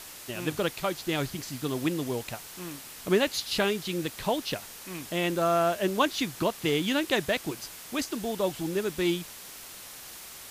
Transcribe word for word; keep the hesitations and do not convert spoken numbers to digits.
now. Mm. They've got a coach now who thinks he's going to win the World Cup. Mm. I mean, that's changing the culture. Mm. And uh, and once you've got there, you don't go backwards. Western Bulldogs will never be